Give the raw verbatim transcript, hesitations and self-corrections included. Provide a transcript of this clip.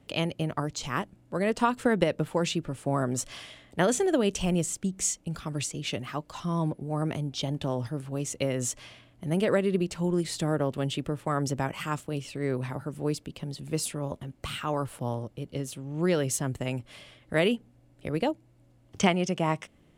And in our chat, we're going to talk for a bit before she performs. Now listen to the way Tanya speaks in conversation, how calm, warm, and gentle her voice is. And then get ready to be totally startled when she performs about halfway through, how her voice becomes visceral and powerful. It is really something. Ready? Here we go. Tanya Tagaq.